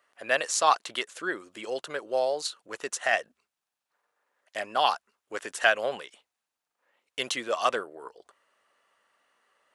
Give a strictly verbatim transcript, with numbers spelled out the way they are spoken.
and then it sought to get through the ultimate walls with its head, and not with its head only, into the other world.